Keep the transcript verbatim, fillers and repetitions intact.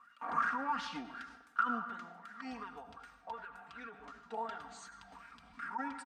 crushing, unbelievable, all the beautiful tones, roots